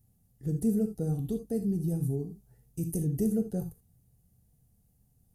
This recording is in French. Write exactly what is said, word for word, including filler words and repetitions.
Le développeur d'Open Media Vault était le développeur